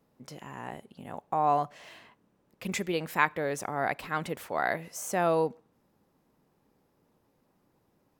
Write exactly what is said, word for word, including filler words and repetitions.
uh, you know, all contributing factors are accounted for. So